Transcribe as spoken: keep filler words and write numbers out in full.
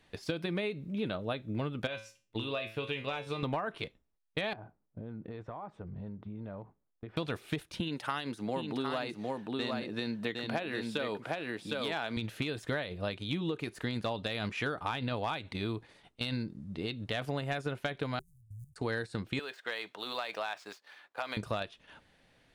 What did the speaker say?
So they made, you know, like one of the best blue light filtering glasses on the market. Yeah, and it's awesome. And, you know, they filter fifteen times more blue light, more blue than, light than their than, competitors. Than so, their competitors. So, yeah, I mean, feels great. Like, you look at screens all day, I'm sure. I know I do. And it definitely has an effect on my wear some Felix Gray blue light glasses come in clutch.